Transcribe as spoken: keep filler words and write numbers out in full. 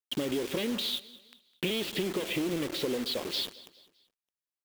My dear friends, please think of human excellence also.